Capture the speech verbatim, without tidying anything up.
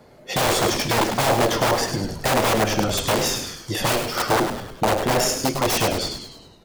Finance students are networks in n-dimensional space, define true Laplace equations.